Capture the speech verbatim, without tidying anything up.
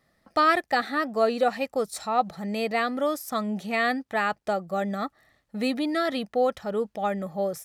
व्यापार कहाँ गइरहेको छ भन्ने राम्रो संज्ञान प्राप्त गर्न विभिन्न रिपोर्टहरू पढ्नुहोस्।